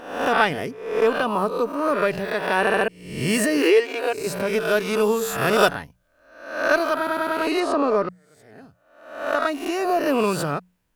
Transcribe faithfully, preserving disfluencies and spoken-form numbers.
तपाईलाई एउटा महत्त्वपूर्ण बैठकका कारण हिजै रेल टिकट स्थगित गरिदिनुहोस् भनी बताएँ। तर तपाईँ अहिलेसम्म गर्नुभएको छैन। तपाईँ के गर्दै हुनुहुन्छ?